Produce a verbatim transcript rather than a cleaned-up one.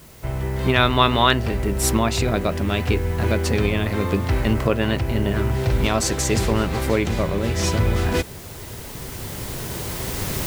You know, in my mind, it, it's my shoe. I got to make it. I got to, you know, have a big input in it, and um, you know, I was successful in it before it even got released. So. Uh,